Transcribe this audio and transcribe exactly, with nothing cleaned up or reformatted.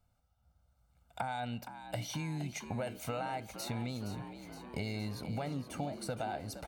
And a huge red flag to me is when he talks about his